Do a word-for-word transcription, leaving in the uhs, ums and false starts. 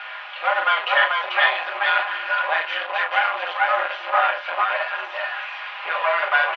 Spider-Man can't is a man. Legend around the riders fly for life and death. You'll learn about